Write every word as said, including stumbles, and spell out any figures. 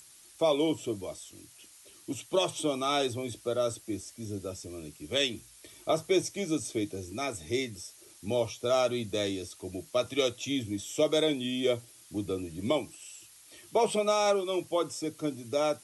falou sobre o assunto. Os profissionais vão esperar as pesquisas da semana que vem. As pesquisas feitas nas redes mostraram ideias como patriotismo e soberania mudando de mãos. Bolsonaro não pode ser candidato